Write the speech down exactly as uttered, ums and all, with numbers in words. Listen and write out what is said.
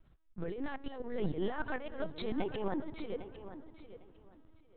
வெளிநாட்டுல உள்ள எல்லா கடைகளும் சென்னைக்கு வந்துச்சு.